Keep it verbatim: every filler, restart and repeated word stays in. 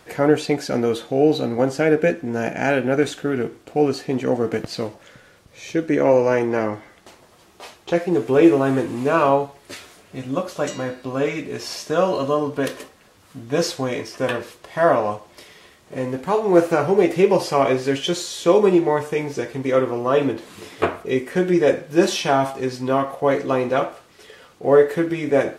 countersinks on those holes on one side a bit, and I added another screw to pull this hinge over a bit, so should be all aligned now. Checking the blade alignment now, it looks like my blade is still a little bit this way instead of parallel. And the problem with a homemade table saw is there's just so many more things that can be out of alignment. It could be that this shaft is not quite lined up, or it could be that